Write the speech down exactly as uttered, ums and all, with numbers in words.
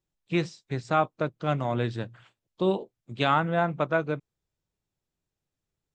किस हिसाब तक का नॉलेज है। तो ज्ञान व्यान पता कर